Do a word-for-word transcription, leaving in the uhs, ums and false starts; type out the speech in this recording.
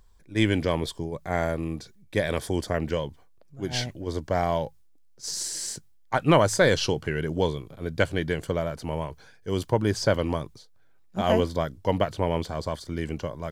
leaving drama school and getting a full-time job, right. which was about, no, I say a short period, it wasn't, and it definitely didn't feel like that to my mum. It was probably seven months. Okay. I was like, gone back to my mum's house after leaving, like